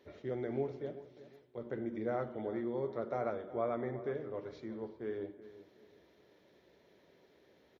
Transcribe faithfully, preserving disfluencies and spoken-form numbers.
región de Murcia, pues permitirá, como digo, tratar adecuadamente los residuos que